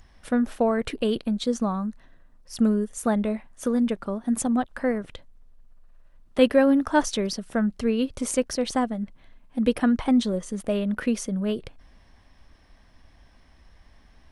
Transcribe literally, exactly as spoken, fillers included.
from four to eight inches long, smooth, slender, cylindrical, and somewhat curved. They grow in clusters of from three to six or seven, and become pendulous as they increase in weight.